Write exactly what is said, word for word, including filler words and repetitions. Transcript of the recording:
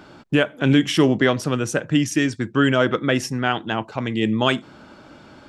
Yeah, and Luke Shaw will be on some of the set pieces with Bruno, but Mason Mount now coming in might